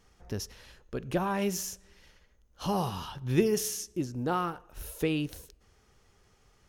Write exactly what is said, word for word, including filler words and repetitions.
this. But guys, oh, this is not faith